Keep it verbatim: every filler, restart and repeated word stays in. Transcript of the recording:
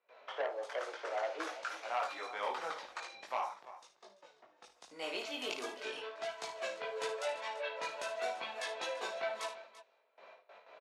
O čemu se radi? Radio Beograd dva. Nevidljivi ljudi.